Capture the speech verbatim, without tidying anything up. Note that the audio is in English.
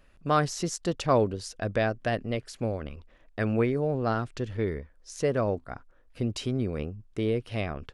My sister told us about that next morning, and we all laughed at her," said Olga, continuing the account.